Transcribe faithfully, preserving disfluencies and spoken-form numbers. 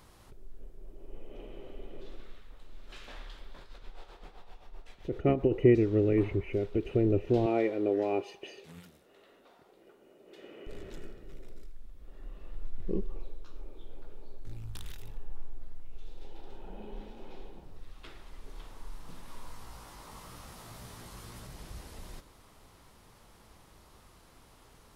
It's a complicated relationship between the fly and the wasps. Oop.